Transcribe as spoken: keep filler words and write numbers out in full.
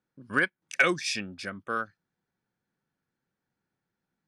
Rip Ocean Jumper.